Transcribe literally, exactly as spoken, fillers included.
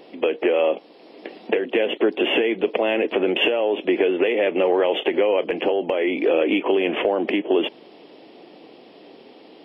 but uh, they're desperate to save the planet for themselves because they have nowhere else to go. I've been told by uh, equally informed people as